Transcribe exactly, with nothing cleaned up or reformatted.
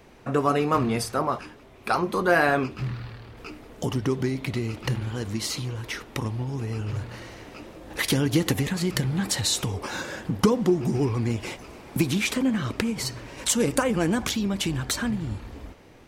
Dovanýma městama. Kam to jdem? Od doby, kdy tenhle vysílač promluvil, chtěl dět vyrazit na cestu do Bugulmy. Vidíš ten nápis? Co je tadyhle na přijímači napsaný?